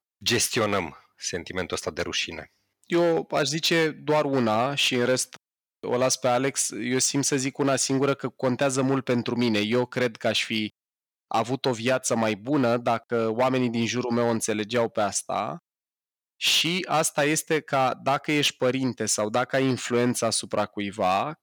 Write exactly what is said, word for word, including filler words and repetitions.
gestionăm sentimentul ăsta de rușine? Eu aș zice doar una și în rest o las pe Alex. Eu simt să zic una singură că contează mult pentru mine. Eu cred că aș fi avut o viață mai bună dacă oamenii din jurul meu înțelegeau pe asta. Și asta este ca dacă ești părinte sau dacă ai influența asupra cuiva,